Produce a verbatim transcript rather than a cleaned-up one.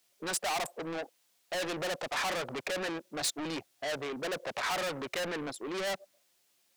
الناس تعرف انه هذه البلد تتحرك بكامل مسؤوليها، هذه البلد تتحرك بكامل مسؤوليها